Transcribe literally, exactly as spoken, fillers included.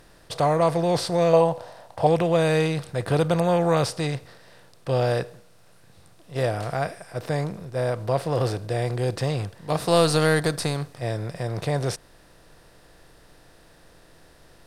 Started off a little slow, pulled away. They could have been a little rusty, but yeah, I, I think that Buffalo is a dang good team. Buffalo is a very good team. And, and Kansas